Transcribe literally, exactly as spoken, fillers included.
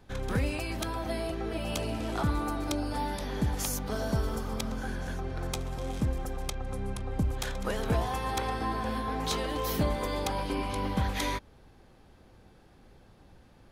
revolving me on the last blow, with raptured faith.